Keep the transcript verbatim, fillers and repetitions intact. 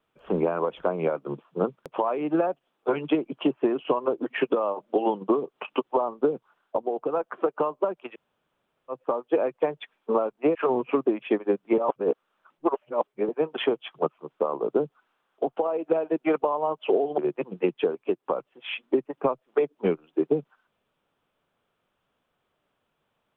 Genel Başkan Yardımcısının. Failler önce ikisi, sonra üçü daha bulundu, tutuklandı. Ama o kadar kısa kaldılar ki savcı erken çıksınlar diye şu unsur değişebilir diye ve grupların dışarı çıkmasını sağladı. O faillerle bir bağlantısı olmadı dedi Milliyetçi Hareket Partisi. Şiddeti tasvip etmiyoruz dedi.